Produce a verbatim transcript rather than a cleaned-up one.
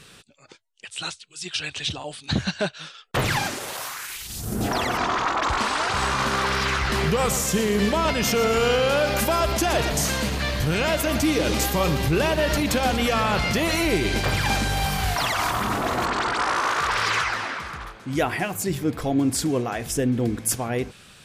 Jetzt lass die Musik schon endlich laufen. Das Semanische Quartett. Präsentiert von planet eternia punkt de. Ja, herzlich willkommen zur Live-Sendung zwei.